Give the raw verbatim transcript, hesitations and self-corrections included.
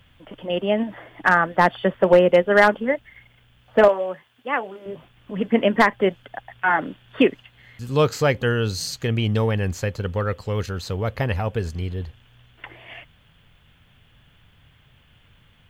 to Canadians. Um, that's just the way it is around here. So, yeah, we, we've been impacted um, huge. It looks like there's going to be no end in sight to the border closure. So what kind of help is needed?